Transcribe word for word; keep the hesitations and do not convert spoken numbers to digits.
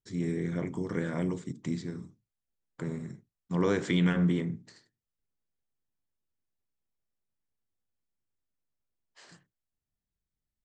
si es algo real o ficticio, que no lo definan bien.